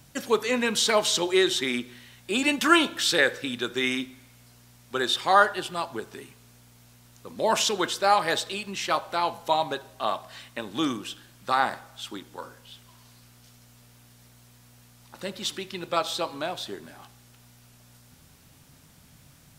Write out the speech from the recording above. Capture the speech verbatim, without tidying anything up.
within himself, so is he. Eat and drink, saith he to thee, but his heart is not with thee. The morsel which thou hast eaten shalt thou vomit up, and lose thy sweet words. I think he's speaking about something else here now.